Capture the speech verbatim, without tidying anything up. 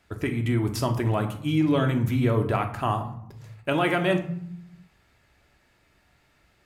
that you do with something like e learning v o dot com. And like I meant,